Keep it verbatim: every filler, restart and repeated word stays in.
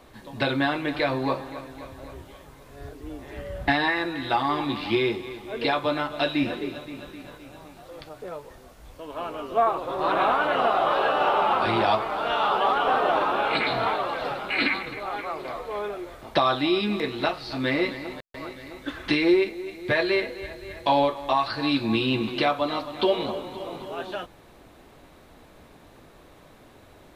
दरम्यान में क्या हुआ? ऐन लाम ये क्या बना? अली। भाई आप तालीम के लफ्ज में ते पहले और आखिरी मीम क्या बना? तुम।